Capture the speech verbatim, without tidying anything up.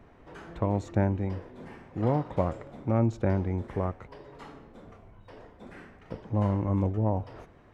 Tall standing wall clock, non-standing clock, long on the wall.